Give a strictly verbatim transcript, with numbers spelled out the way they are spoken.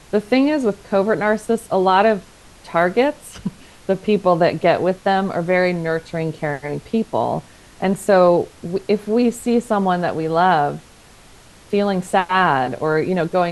The thing is with covert narcissists, a lot of targets, the people that get with them, are very nurturing, caring people. And so if we see someone that we love feeling sad or, you know, going